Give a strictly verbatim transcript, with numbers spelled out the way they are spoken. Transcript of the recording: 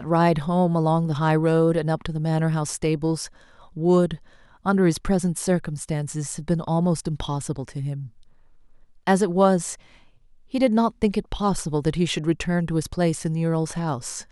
ride home along the high road and up to the Manor House stables would, under his present circumstances, have been almost impossible to him. As it was, he did not think it possible that he should return to his place in the Earl's house,